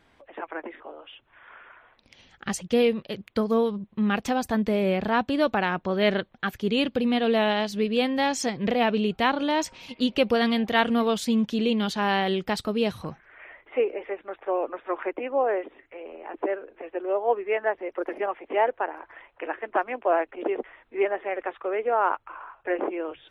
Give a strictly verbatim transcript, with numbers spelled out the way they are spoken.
San Francisco dos. Así que eh, todo marcha bastante rápido para poder adquirir primero las viviendas, rehabilitarlas y que puedan entrar nuevos inquilinos al casco viejo. Sí, ese es nuestro nuestro objetivo, es eh, hacer desde luego viviendas de protección oficial para que la gente también pueda adquirir viviendas en el casco viejo a, a precios